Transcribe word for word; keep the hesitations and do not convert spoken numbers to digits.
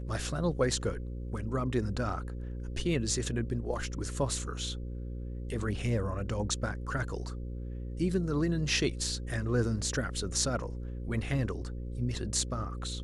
My flannel waistcoat, when rubbed in the dark, appeared as if it had been washed with phosphorus. Every hair on a dog's back crackled. Even the linen sheets and leathern straps of the saddle, when handled, emitted sparks.